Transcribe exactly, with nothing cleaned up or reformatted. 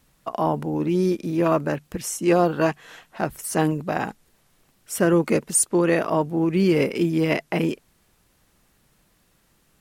آبوری یا برپرسیار هفت سنگ به سروک پسپور آبوری ای ای